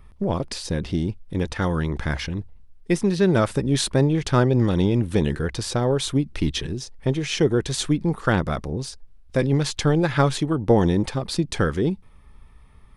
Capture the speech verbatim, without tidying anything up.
"What," said he, in a towering passion, "isn't it enough that you spend your time and money in vinegar to sour sweet peaches, and your sugar to sweeten crab-apples, that you must turn the house you were born in topsy-turvy?"